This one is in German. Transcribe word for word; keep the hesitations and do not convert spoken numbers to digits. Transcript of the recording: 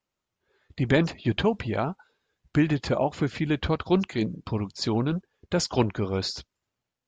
Die Band Utopia bildete auch für viele Todd Rundgren-Produktionen das Grundgerüst.